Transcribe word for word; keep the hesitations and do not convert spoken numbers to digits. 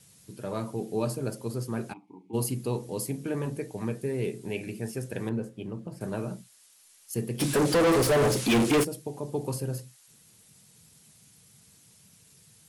su trabajo o hace las cosas mal a propósito o simplemente comete negligencias tremendas y no pasa nada, se te quitan todas las ganas y empiezas poco a poco a ser así.